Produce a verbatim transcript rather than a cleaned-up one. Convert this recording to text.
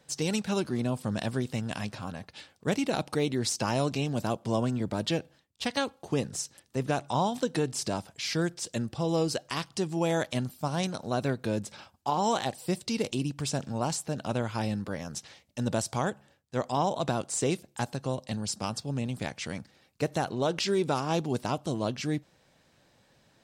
It's Danny Pellegrino from Everything Iconic. Ready to upgrade your style game without blowing your budget? Check out Quince. They've got all the good stuff, shirts and polos, activewear, and fine leather goods, all at fifty to eighty percent less than other high-end brands. And the best part? They're all about safe, ethical, and responsible manufacturing. Get that luxury vibe without the luxury.